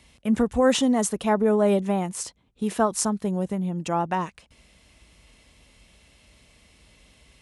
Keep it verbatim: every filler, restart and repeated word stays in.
In proportion as the cabriolet advanced, he felt something within him draw back.